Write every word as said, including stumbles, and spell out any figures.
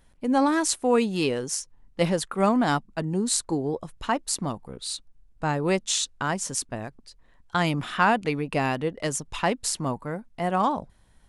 In the last four years, there has grown up a new school of pipe smokers, by which, I suspect, I am hardly regarded as a pipe smoker at all.